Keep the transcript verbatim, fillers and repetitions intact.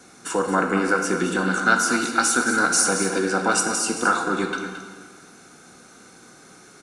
Реформа Организации Объединенных Наций, особенно Совета Безопасности, проходит